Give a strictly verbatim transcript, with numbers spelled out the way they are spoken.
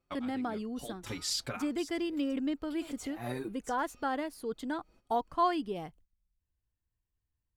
कन्नै मायूस आं, जेह्दे करी नेड़मे भविक्ख च विकास बारै सोचना औखा होई गेआ ऐ।